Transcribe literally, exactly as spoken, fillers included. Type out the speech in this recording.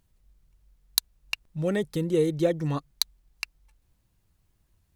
Mone cendia dia juma.